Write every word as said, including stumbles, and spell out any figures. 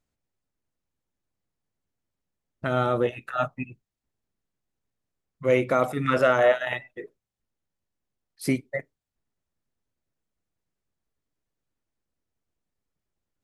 हाँ वही काफी वही काफी मजा आया है सीखने।